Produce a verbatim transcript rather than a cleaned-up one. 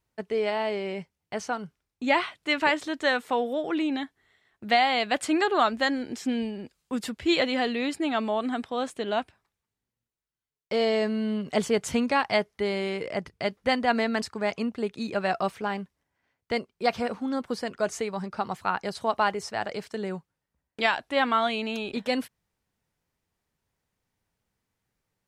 Og det er, øh, er sådan? Ja, det er faktisk lidt øh, foruroligende. Hvad, hvad tænker du om den sådan, utopi og de her løsninger, Morten han prøvede at stille op? Øhm, altså jeg tænker, at, øh, at, at den der med, at man skulle være indblik i at være offline, den, jeg kan hundrede procent godt se, hvor han kommer fra. Jeg tror bare, det er svært at efterleve. Ja, det er jeg meget enig i. Igen